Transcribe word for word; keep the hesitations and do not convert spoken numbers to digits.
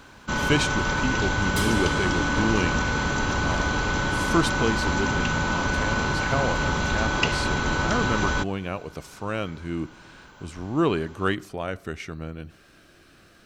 fished with people who knew what they were doing. Uh, first place I lived in Montana was Helena, the capital city. And I remember going out with a friend who was really a great fly fisherman, and